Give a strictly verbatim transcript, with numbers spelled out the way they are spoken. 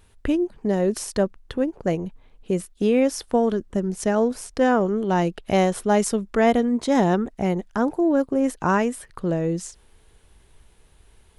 Pink Nose stopped twinkling. His ears folded themselves down like a slice of bread and jam, and Uncle Wiggily's eyes closed.